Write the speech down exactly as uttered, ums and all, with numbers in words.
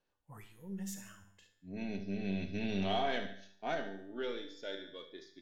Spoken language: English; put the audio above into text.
or you'll miss out. Mm-hmm. I am I am really excited about this